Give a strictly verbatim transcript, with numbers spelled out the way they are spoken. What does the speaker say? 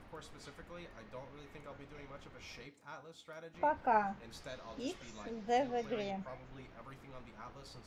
course specifically, I don't really think I'll be doing much of a shaped atlas strategy. Пока. Instead, I'll just be like clearing probably everything on the atlas and